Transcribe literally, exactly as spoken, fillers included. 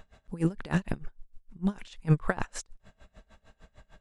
We looked at him, much impressed.